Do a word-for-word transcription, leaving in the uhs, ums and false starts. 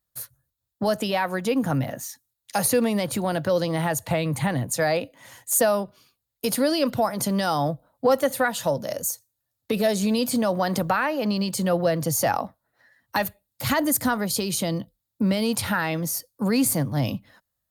what the average income is, assuming that you want a building that has paying tenants, right? So it's really important to know what the threshold is, because you need to know when to buy and you need to know when to sell. I've had this conversation many times recently